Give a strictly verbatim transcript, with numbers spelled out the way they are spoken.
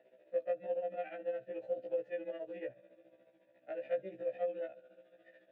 فقد مر معنا في الخطبة الماضية الحديث حول